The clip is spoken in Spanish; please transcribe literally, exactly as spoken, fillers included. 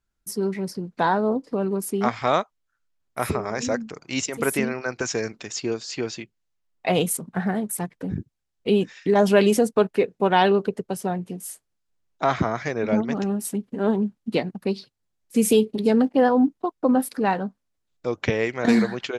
sus resultados o algo así. Ajá, ajá, Sí, exacto. Y sí, siempre tienen sí. un antecedente, sí o sí o sí. Eso, ajá, exacto. Y las realizas porque, por algo que te pasó antes. Ajá, No, generalmente. algo así. No, ya, ok. Sí, sí, ya me queda un poco más claro. Ok, me alegro mucho.